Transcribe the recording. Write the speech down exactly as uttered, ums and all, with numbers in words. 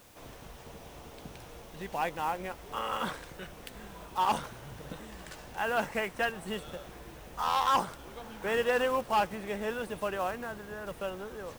Die brækker nakken her. Au. Altså, kan ikke tage det sidste. Au. Men det der, det er upraktisk af helvede, for de øjne, er det der, der falder ned, jo.